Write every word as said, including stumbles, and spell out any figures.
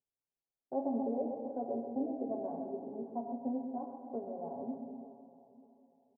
Roedd e'n grêt achos aethon ni gyda nain i brynu popeth yn y siop, gwaeddodd a'i.